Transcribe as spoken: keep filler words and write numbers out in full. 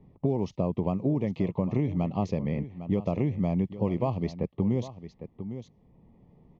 puolustautuvan uuden kirkon ryhmän asemeen, jota ryhmää nyt oli vahvistettu myös